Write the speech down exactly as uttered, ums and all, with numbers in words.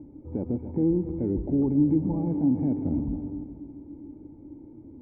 Stethoscope, a recording device and headphones.